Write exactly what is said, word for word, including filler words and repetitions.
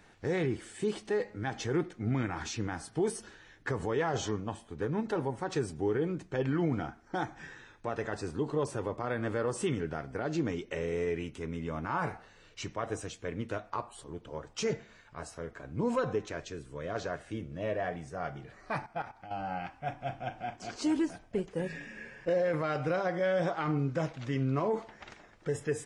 Erich Fichte mi-a cerut mâna și mi-a spus că voiajul nostru de nuntă îl vom face zburând pe lună. Ha, poate că acest lucru o să vă pare neverosimil, dar, dragii mei, Erich e milionar și poate să-și permită absolut orice, astfel că nu văd de ce acest voiaj ar fi nerealizabil. Ce râzi, Peter? Eva, dragă, am dat din nou peste